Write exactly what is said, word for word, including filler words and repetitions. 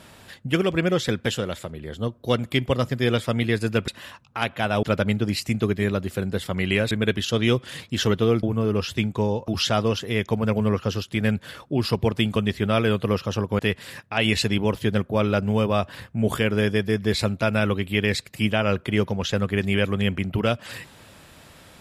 Yo creo que lo primero es el peso de las familias, ¿no? ¿Qué importancia tienen las familias desde el a cada un tratamiento distinto que tienen las diferentes familias? El primer episodio y sobre todo el uno de los cinco usados, eh, como en algunos de los casos tienen un soporte incondicional, en otros de los casos lo comete, hay ese divorcio en el cual la nueva mujer de, de, de, de Santana lo que quiere es tirar al crío como sea, no quiere ni verlo ni en pintura.